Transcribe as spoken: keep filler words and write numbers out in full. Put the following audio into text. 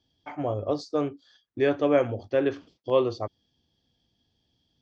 اللحمة أصلًا ليها طابع مختلف خالص عن